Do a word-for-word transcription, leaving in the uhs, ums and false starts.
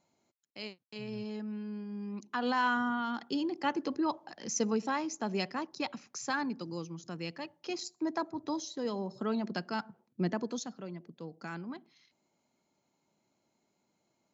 Ε, ε, αλλά είναι κάτι το οποίο σε βοηθάει σταδιακά και αυξάνει τον κόσμο σταδιακά και μετά από, τόσο χρόνια που τα, μετά από τόσα χρόνια που το κάνουμε,